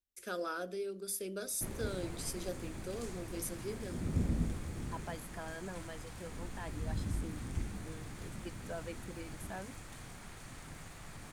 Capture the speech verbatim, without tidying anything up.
escalada e eu gostei bastante. Você já tentou alguma vez na vida? Rapaz, escalada não, mas eu tenho vontade. Eu acho assim, um espírito aventureiro, sabe?